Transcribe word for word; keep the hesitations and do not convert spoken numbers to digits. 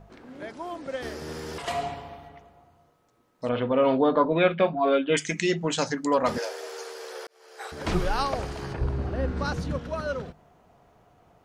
Para separar un hueco a cubierto, mueve el joystick y pulsa círculo rápido. ¡Cuidado! ¡Dale espacio, cuadro!